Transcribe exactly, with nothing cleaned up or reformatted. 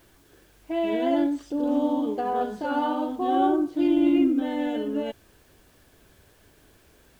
Hästskogar, saukontimelle.